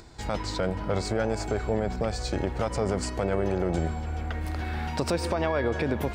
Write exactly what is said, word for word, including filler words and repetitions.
Doświadczeń, rozwijanie swoich umiejętności i praca ze wspaniałymi ludźmi. To coś wspaniałego, kiedy po